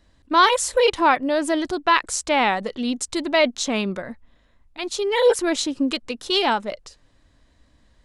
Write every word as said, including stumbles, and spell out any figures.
My sweetheart knows a little back stair that leads to the bedchamber, and she knows where she can get the key of it.